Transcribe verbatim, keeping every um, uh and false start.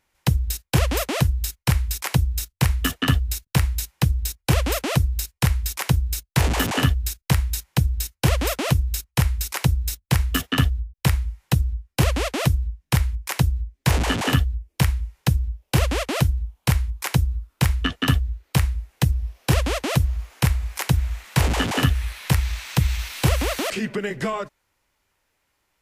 Keeping it God.